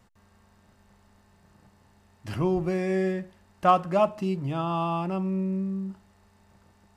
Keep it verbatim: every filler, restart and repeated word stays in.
ध्रुवे तद्गति ज्ञानम्